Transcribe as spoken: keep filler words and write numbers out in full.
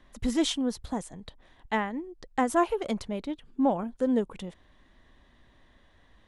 The position was pleasant, and, as I have intimated, more than lucrative.